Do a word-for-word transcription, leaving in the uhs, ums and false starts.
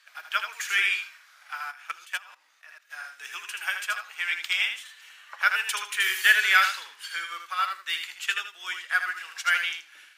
a DoubleTree uh, hotel, at uh, the Hilton Hotel here in Cairns, having to talk to Natalie Uncles, who were part of the Conchilla Boys Aboriginal Training